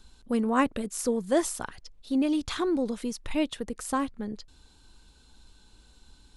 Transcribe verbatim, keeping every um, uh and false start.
When Whitebird saw this sight, he nearly tumbled off his perch with excitement.